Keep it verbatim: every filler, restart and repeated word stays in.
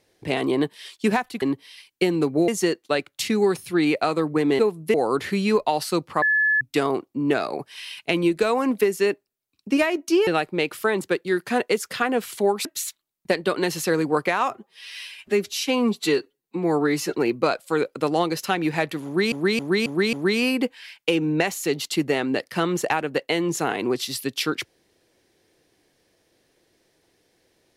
companion. You have to in the war visit like two or three other women who you also probably don't know, and you go and visit. The idea to like make friends, but you're kind of it's kind of forced that don't necessarily work out. They've changed it more recently, but for the longest time, you had to read, read, read, read, read a message to them that comes out of the ensign, which is the church.